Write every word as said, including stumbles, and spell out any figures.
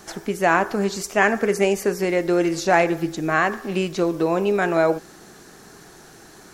O Pisato registraram presença os vereadores Jairo Vidmar, Lídia Oldoni e Manuel